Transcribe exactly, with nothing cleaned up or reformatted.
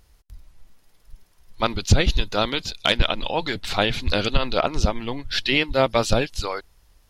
Man bezeichnet damit eine an Orgelpfeifen erinnernde Ansammlung stehender Basaltsäulen.